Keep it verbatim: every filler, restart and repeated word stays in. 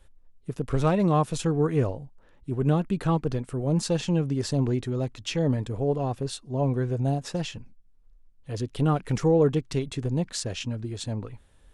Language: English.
If the presiding officer were ill, it would not be competent for one session of the Assembly to elect a chairman to hold office longer than that session, as it cannot control or dictate to the next session of the Assembly.